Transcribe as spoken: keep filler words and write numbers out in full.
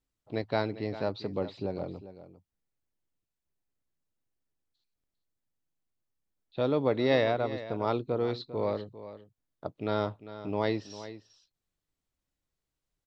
अपने कान के हिसाब से बड्स लगा लो। चलो बढ़िया यार, अब इस्तेमाल करो इसको और अपना नॉइस